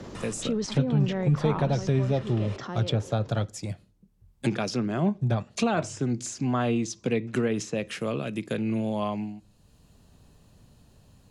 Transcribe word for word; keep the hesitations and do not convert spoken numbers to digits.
Și atunci, cum ți-ai caracterizat tu această atracție? În cazul meu? Da. Clar, sunt mai spre grey sexual, adică nu am...